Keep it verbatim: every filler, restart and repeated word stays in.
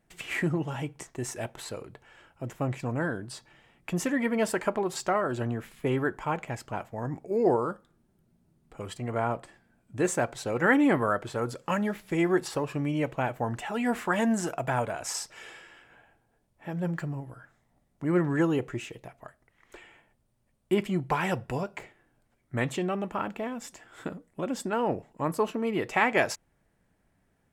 If you liked this episode of The Functional Nerds, consider giving us a couple of stars on your favorite podcast platform, or posting about this episode or any of our episodes on your favorite social media platform. Tell your friends about us. Have them come over. We would really appreciate that part. If you buy a book mentioned on the podcast, let us know on social media. Tag us.